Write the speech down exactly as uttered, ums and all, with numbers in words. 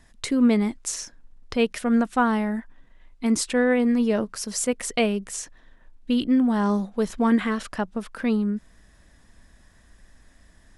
two minutes. Take from the fire, and stir in the yolks of six eggs, beaten well with one half cup of cream.